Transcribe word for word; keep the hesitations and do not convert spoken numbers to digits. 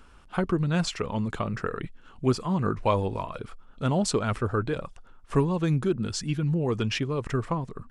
Hypermnestra, on the contrary, was honored while alive, and also after her death, for loving goodness even more than she loved her father.